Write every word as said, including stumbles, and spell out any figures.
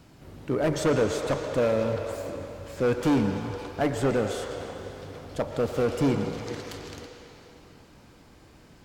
to Exodus chapter thirteen. Exodus chapter thirteen.